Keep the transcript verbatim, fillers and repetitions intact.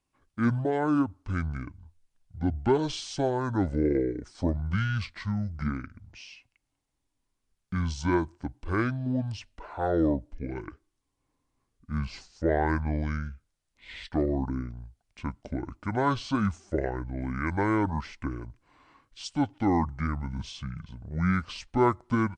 In my opinion, the best sign of all from these two games is that the Penguins' power play is finally starting to click. And I say finally, and I understand. It's the third game of the season. We expected